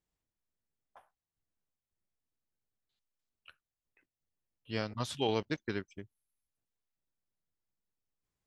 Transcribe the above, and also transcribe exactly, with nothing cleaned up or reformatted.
Yani nasıl olabilir ki öyle bir şey?